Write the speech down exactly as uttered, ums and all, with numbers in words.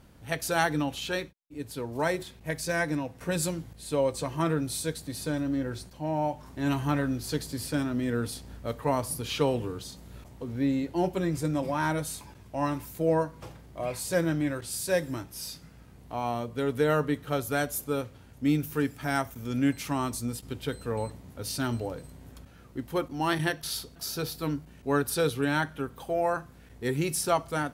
hexagonal shape. It's a right hexagonal prism, so it's one hundred sixty centimeters tall and one hundred sixty centimeters across the shoulders. The openings in the lattice are on four uh, centimeter segments. Uh, they're there because that's the mean free path of the neutrons in this particular assembly. We put my hex system where it says reactor core. It heats up that